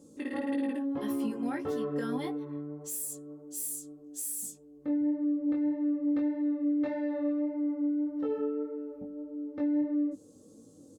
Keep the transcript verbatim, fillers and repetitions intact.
A few more, keep going. S, s, s.